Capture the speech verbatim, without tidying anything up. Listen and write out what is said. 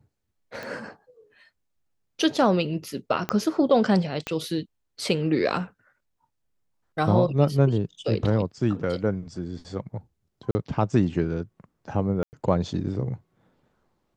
就叫名字吧，可是互动看起来就是情侣啊。然后，那那你你朋友自己的认知是什么？就他自己觉得他们的关系是什么？